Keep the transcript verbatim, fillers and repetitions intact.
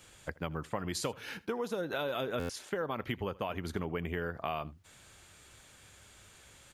number in front of me. So there was a, a, a fair amount of people that thought he was going to win here. Um,